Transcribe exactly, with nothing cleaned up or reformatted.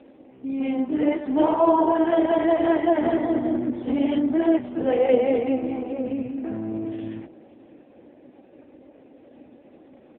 In this moment, in this place,